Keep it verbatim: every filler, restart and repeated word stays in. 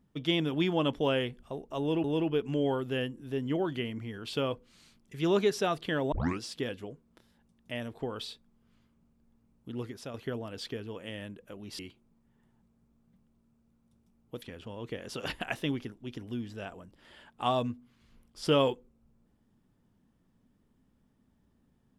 a game that we want to play a, a little a little bit more than, than your game here. So if you look at South Carolina's schedule, and, of course, we look at South Carolina's schedule and uh, we see what schedule. Okay, so I think we can we can lose that one. Um, so